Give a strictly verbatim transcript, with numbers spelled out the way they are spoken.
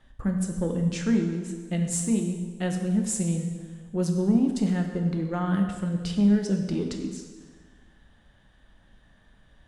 principle in trees, and C, as we have seen, was believed to have been derived from the tears of deities.